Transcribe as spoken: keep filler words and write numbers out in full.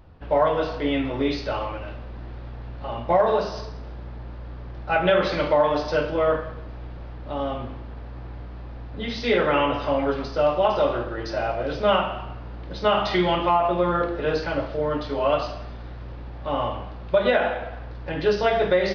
barless being the least dominant. Um, barless, I've never seen a barless tippler. Um, you see it around with homers and stuff. Lots of other breeds have it. It's not, it's not too unpopular. It is kind of foreign to us. Um, but yeah, and just like the base